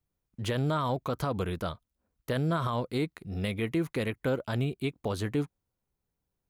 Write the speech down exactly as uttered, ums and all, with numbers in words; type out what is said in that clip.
जेन्ना हांव कथा बरयतां, तेन्ना हांव एक नॅगेटिव्ह कॅरॅक्टर आनी एक पॉजिटिव्ह